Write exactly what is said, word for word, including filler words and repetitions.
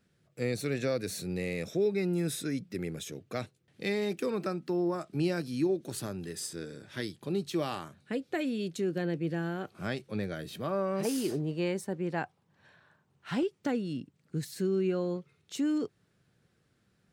えー、それじゃあですね、方言ニュースいってみましょうか。えー、今日の担当は宮城陽子さんです。はい、こんにちは。はい、たい中がなびら。はい、お願いします。はい、うにげさびら。はい、たいぐすうよ中